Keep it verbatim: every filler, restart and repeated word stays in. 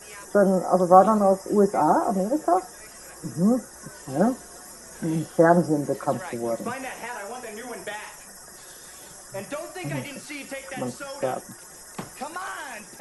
dann, aber war dann aus U S A, Amerika, mhm. ja, im Fernsehen bekannt geworden. Man sagen.